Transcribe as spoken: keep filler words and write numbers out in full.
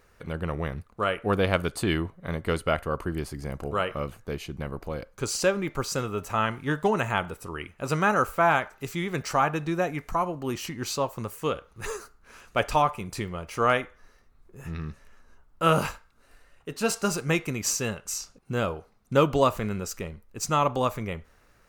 and they're going to win. Right. Or they have the two, and it goes back to our previous example right. of they should never play it. Because seventy percent of the time, you're going to have the three. As a matter of fact, if you even tried to do that, you'd probably shoot yourself in the foot by talking too much, right? Mm-hmm. Ugh. It just doesn't make any sense. No. No bluffing in this game. It's not a bluffing game.